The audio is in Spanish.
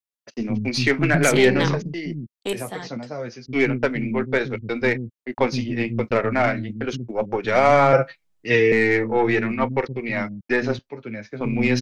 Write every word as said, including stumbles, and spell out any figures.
así no funciona, la Sí, vida no es no. así. Esas Exacto. personas a veces tuvieron también un golpe de suerte donde consi- encontraron a alguien que los pudo apoyar, eh, o vieron una oportunidad, de esas oportunidades que son muy